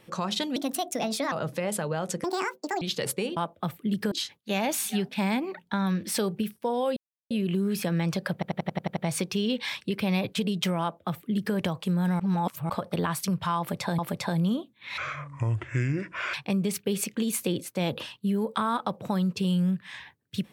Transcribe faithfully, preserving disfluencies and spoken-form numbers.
caution we can take to ensure our affairs are well taken care of before we reach that stage of legal. Yes, yeah. you can. Um, so before you lose your mental capacity, you can actually drop a legal document or more called the lasting power of attorney. Okay. And this basically states that you are appointing people